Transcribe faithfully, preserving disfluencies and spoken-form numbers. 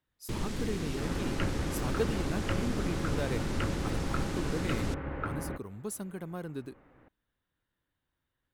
சாக்கடையில இறங்கி சகதியெல்லாம் கிளீன் பண்ணிட்டு இருந்தாரே, அத பார்த்த உடனே மனசுக்கு ரொம்ப சங்கடமா இருந்தது.